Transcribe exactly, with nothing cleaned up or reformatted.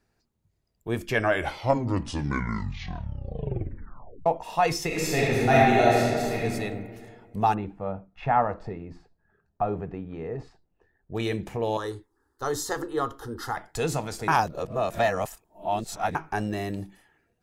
We've generated hundreds of millions. Oh, high six figures, maybe low six figures in money for charities over the years. We employ those seventy odd contractors, obviously, add a fair off on, and then